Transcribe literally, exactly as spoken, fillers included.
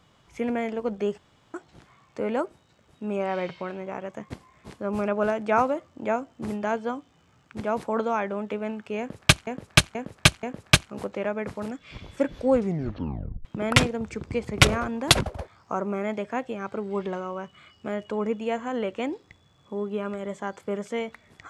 इसलिए मैंने इन लोग को देखा तो ये लोग मेरा बेड फोड़ने जा रहे थे। तो मैंने बोला जाओ बे, जाओ बिंदास जाओ, जाओ फोड़ दो, आई डोंट इवन केयर, हमको तेरा बेड फोड़ना। फिर कोई भी नहीं, मैंने एकदम चुपके से गया अंदर और मैंने देखा कि यहाँ पर वुड लगा हुआ है। मैंने तोड़ ही दिया था, लेकिन हो गया मेरे साथ फिर से